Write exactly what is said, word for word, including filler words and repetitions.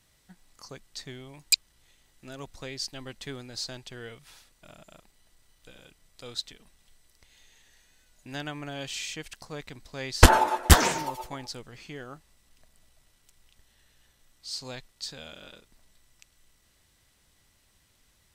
click two, and that'll place number two in the center of uh, the, those two. And then I'm going to shift click and place two more points over here. Select uh,